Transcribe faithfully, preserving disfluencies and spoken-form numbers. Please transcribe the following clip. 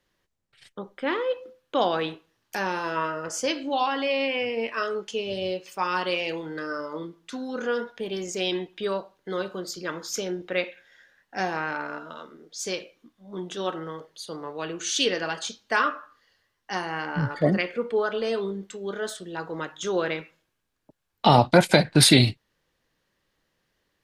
Ok, poi eh, se vuole anche fare un, un tour, per esempio, noi consigliamo sempre, eh, se un giorno insomma vuole uscire dalla città, eh, Ok. potrei proporle un tour sul Lago Maggiore. Ah, perfetto, sì.